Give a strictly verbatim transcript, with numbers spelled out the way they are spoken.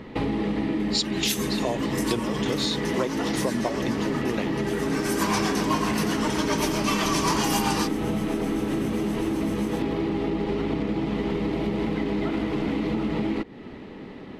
Species of Denotus ranged from nothing to length.